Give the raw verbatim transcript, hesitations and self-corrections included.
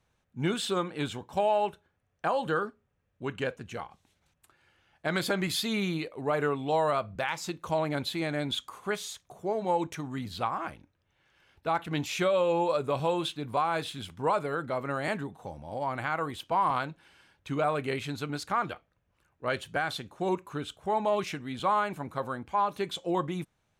Newsom is recalled. Elder would get the job. M S N B C writer Laura Bassett calling on C N N's Chris Cuomo to resign. Documents show the host advised his brother, Governor Andrew Cuomo, on how to respond to allegations of misconduct. Writes Bassett, quote, Chris Cuomo should resign from covering politics or be